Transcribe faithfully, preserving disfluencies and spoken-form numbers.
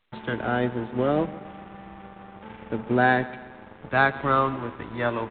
Mustard eyes as well. The black background with the yellow